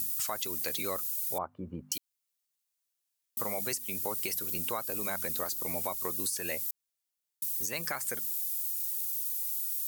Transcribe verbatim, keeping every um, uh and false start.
face ulterior o achiziție. Promovezi prin podcasturi din toată lumea pentru a-ți promova produsele. Zencastr